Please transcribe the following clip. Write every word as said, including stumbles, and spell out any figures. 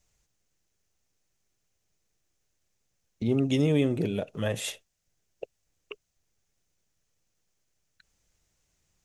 يمكن ايه ويمكن لا، ماشي.